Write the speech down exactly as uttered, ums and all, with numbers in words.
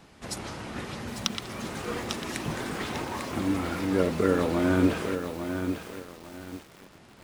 We got a barrel end, barrel end.